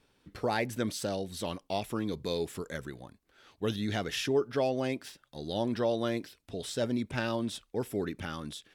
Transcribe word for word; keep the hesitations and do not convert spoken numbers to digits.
prides themselves on offering a bow for everyone. Whether you have a short draw length, a long draw length, pull seventy pounds or forty pounds,